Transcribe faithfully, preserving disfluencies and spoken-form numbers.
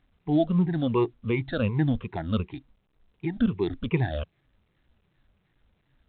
പോകുന്നതിന് മുമ്പ് വെയിറ്റർ എന്നെ നോക്കി കണ്ണിറുക്കി. എന്തൊരു വെറുപ്പിക്കലായ.